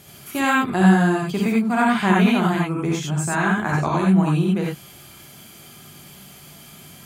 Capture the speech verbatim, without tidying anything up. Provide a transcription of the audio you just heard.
هم که فکر میکنم همه آهنگ رو بشناسن، از آقای معینی به